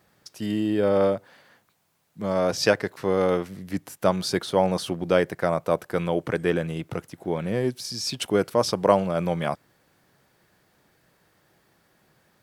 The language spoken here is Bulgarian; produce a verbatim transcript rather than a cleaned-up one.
и а, а, всякаква вид там сексуална свобода и така нататък на определяне и практикуване. Всичко е това събрано на едно място.